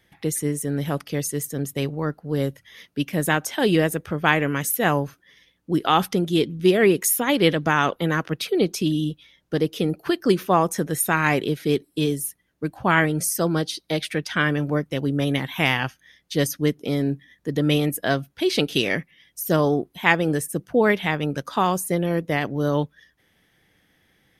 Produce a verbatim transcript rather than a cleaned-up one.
practices in the healthcare systems they work with, because I'll tell you, as a provider myself, we often get very excited about an opportunity, but it can quickly fall to the side if it is requiring so much extra time and work that we may not have just within the demands of patient care. So having the support, having the call center that will